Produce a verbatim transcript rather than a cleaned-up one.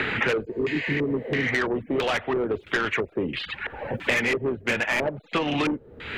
because every time we come here, we feel like we're at a spiritual feast. And it has been absolute